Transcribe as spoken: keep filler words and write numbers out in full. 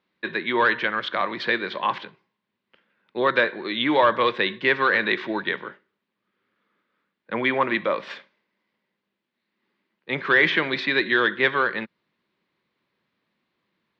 that you are a generous God. We say this often. Lord, that you are both a giver and a forgiver. And we want to be both. In creation, we see that you're a giver and